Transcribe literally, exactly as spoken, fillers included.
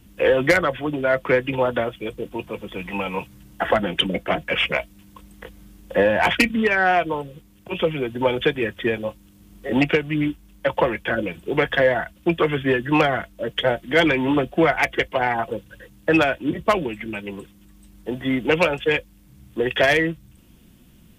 Ghana for you now creating what that's the post office of Jumano. I found them to my part extra. I think yeah no post office of Jumano said the no and if be a core retirement. Over Kaya post office of Juma Ghana Numa Kua Akepa and a Nipa word Jumani. And the never answer Mekai